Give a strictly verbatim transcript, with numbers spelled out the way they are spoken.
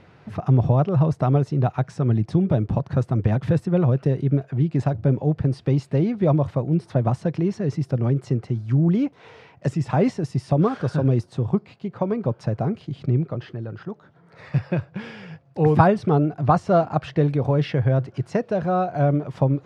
am Hordelhaus, damals in der Axa Malizum beim Podcast am Bergfestival. Heute eben, wie gesagt, beim Open Space Day. Wir haben auch vor uns zwei Wassergläser. Es ist der neunzehnten Juli. Es ist heiß, es ist Sommer. Der Sommer ist zurückgekommen, Gott sei Dank. Ich nehme ganz schnell einen Schluck. Und falls man Wasserabstellgeräusche hört et cetera, ähm, vom